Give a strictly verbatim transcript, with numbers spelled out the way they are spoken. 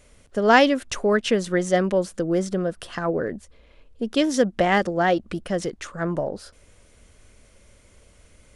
The light of torches resembles the wisdom of cowards. It gives a bad light because it trembles.